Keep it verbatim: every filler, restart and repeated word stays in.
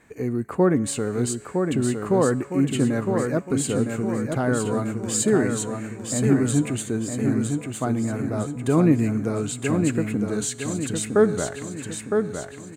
a recording service a recording to record service, each and every episode for the entire run of the series, and he was interested in finding out about donating those transcription discs to Spurtback.